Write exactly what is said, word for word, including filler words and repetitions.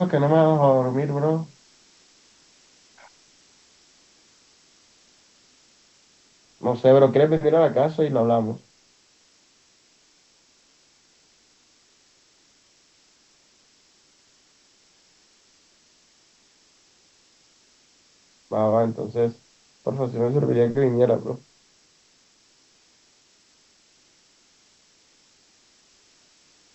Que no me vas a dormir, bro. No sé, bro. ¿Quieres venir a la casa y lo hablamos? Va, va, entonces, por favor, si me serviría que viniera, bro.